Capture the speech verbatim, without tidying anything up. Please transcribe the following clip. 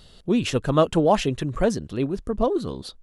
We shall come out to Washington presently with proposals.